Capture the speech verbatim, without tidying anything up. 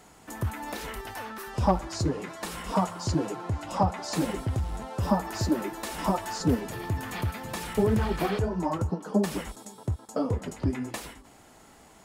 Hot snake, hot snake, hot snake, hot snake, hot snake. Or an albino monocle cobra. Oh, but the